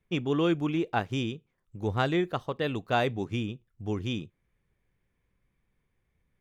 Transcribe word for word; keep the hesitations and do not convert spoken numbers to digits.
নিবলৈ বুলি আহি গোহালিৰ কাষতে লুকাই বহি বুঢ়ী